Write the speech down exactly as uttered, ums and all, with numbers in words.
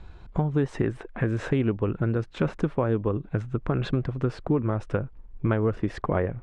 All this is as assailable and as justifiable as the punishment of the schoolmaster, my worthy squire.